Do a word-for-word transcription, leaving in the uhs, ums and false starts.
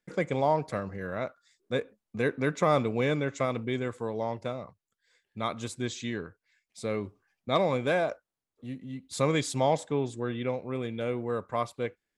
thinking long term here. Right? They they're they're trying to win. They're trying to be there for a long time, not just this year. So not only that, you, you some of these small schools where you don't really know where a prospect